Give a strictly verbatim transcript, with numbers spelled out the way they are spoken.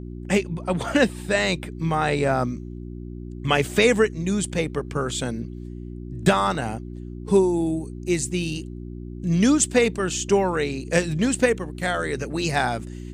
Hey, I want to thank my um, my favorite newspaper person, Donna, who is the newspaper story, uh, newspaper carrier that we have